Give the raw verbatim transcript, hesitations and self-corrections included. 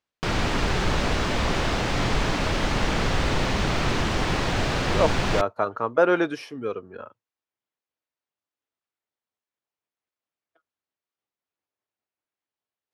Yok ya kankam, ben öyle düşünmüyorum ya.